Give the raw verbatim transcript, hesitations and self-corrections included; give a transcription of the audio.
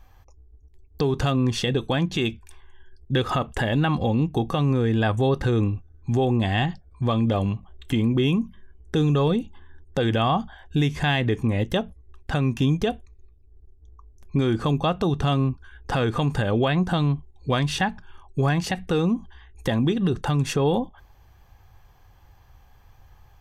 Tu thân sẽ được quán triệt, được hợp thể năm uẩn của con người là vô thường, vô ngã, vận động, chuyển biến, tương đối, từ đó ly khai được ngã chấp, thân kiến chấp. Người không có tu thân, thời không thể quán thân, quán sắc, quán sắc tướng, chẳng biết được thân số.